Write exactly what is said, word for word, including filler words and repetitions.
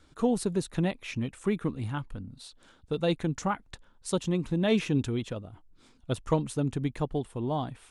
In the course of this connection, it frequently happens that they contract such an inclination to each other as prompts them to be coupled for life.